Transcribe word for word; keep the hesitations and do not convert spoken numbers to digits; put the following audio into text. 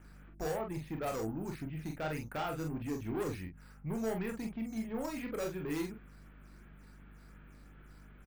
podem se dar ao luxo de ficar em casa no dia de hoje, no momento em que milhões de brasileiros